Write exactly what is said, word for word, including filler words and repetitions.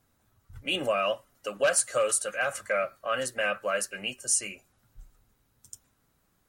Meanwhile, the west coast of Africa on his map lies beneath the sea.